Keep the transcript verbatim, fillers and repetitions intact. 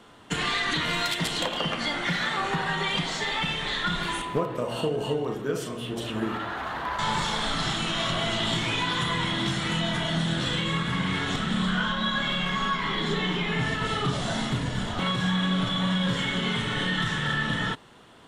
What the ho ho is this I'm supposed to read?